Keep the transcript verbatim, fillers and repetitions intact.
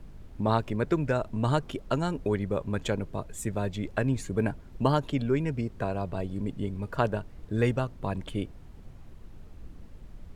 ꯃꯍꯥꯛꯀꯤ ꯃꯇꯨꯡꯗ ꯃꯍꯥꯛꯀꯤ ꯑꯉꯥꯡ ꯑꯣꯏꯔꯤꯕ ꯃꯆꯥꯅꯨꯄꯥ ꯁꯤꯚꯥꯖꯤ ꯑꯅꯤꯁꯨꯕꯅ ꯃꯍꯥꯛꯀꯤ ꯂꯣꯏꯅꯕꯤ ꯇꯥꯔꯥꯕꯥꯏꯒꯤ ꯃꯤꯠꯌꯦꯡ ꯃꯈꯥꯗ ꯂꯩꯕꯥꯛ ꯄꯥꯟꯈꯤ꯫